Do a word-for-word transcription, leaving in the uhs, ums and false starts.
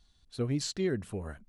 So he steered for it.